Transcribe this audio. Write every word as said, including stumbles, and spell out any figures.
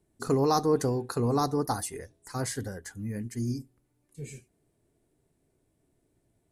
科罗拉多州科罗拉多大学，他是的成员之一。这是